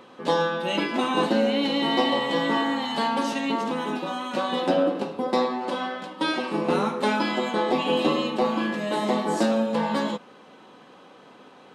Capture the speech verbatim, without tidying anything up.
Take my hand and change my mind. I got